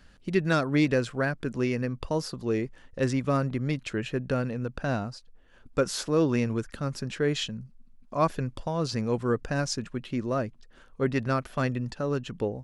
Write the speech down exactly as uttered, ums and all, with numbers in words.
He did not read as rapidly and impulsively as Ivan Dmitrich had done in the past, but slowly and with concentration, often pausing over a passage which he liked or did not find intelligible,